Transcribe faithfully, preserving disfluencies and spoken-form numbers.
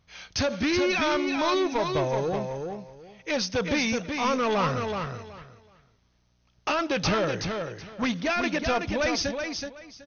To be, to be unmovable, unmovable is to be, is to be unalarmed, unaligned, undeterred. undeterred. We got to get to a place, place